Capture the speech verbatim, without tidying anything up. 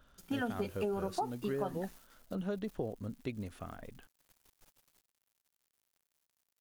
Estilos de Europop y Conda, and her deportment dignified.